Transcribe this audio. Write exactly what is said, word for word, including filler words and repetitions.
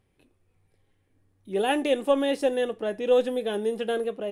ఇలాంటి ఇన్ఫర్మేషన్ నేను ప్రతిరోజు మీకు అందించడానికి ప్రయత్నం